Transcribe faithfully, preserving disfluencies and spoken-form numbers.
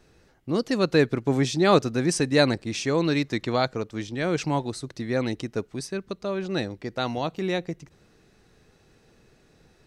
Nu, tai va taip ir pavažinėjau tada visą dieną, kai išėjau nuo ryto iki vakaro atvažinėjau, išmokau sukti vieną į kitą pusę ir po to, žinai, kai tą mokį lieka tik